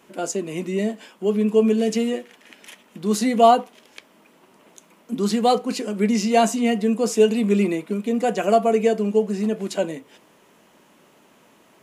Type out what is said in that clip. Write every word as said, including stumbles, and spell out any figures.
पैसे नहीं दिए हैं वो भी इनको मिलने चाहिए। दूसरी बात दूसरी बात कुछ बीडीसी ऐसी हैं जिनको सैलरी मिली नहीं, क्योंकि इनका झगड़ा पड़ गया तो उनको किसी ने पूछा नहीं।